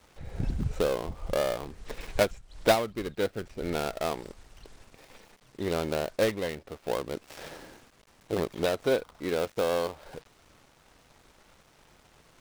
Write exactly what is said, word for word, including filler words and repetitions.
So um, that's that would be the difference in the um, you know in the egg laying performance. And that's it. You know, so